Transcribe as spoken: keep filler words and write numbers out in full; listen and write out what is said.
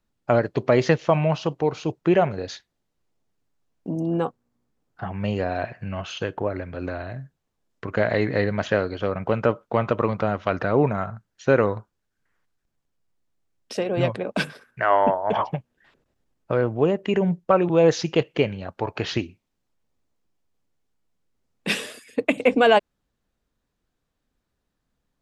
A ver, ¿tu país es famoso por sus pirámides? No. Amiga, no sé cuál en verdad, ¿eh? Porque hay, hay demasiado que sobran. ¿Cuántas cuántas preguntas me falta? ¿Una? ¿Cero? Cero, ya No. creo. No. A ver, voy a tirar un palo y voy a decir que es Kenia, porque sí. Es mala.